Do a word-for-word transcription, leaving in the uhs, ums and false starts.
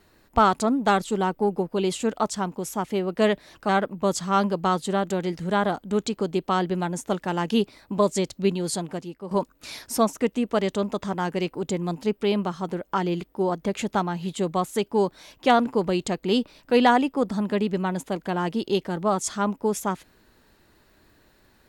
Patan, दार्चुलाको Gokuleshwar, अछामको साफेवगर, car Bajhang, Bajura, Dadeldhura र डोटीको देपाल विमानस्थलका लागि budget विनियोजन गरिएको हो। संस्कृति, पर्यटन तथा नागरिक उड्डयन मन्त्री प्रेम बहादुर आलेको अध्यक्षतामा हिजो बसेको क्यानको बैठकले कैलालीको धनगढ़ी विमानस्थलका लागि एक अर्ब, अछामको साफ